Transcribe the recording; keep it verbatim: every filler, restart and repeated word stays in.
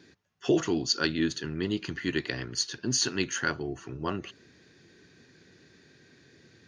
Portals are used in many computer games to instantly travel from one place.